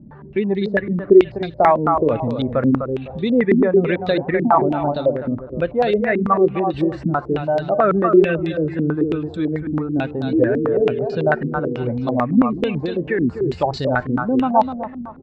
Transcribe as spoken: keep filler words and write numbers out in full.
Screen reset and trade ng tao to at hindi pa rin binibigyan ng Riptide three tao naman talaga to. But yeah, yun nga yung mga villagers natin na naka-ready na dito sa little swimming pool natin dyan. Gusto natin talaga yung mga Mason villagers. Gusto kasi natin ng mga